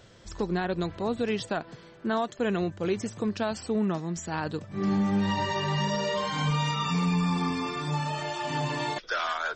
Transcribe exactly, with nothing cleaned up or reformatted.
Narodnog pozorišta na otvorenom u policijskom času u Novom Sadu. Da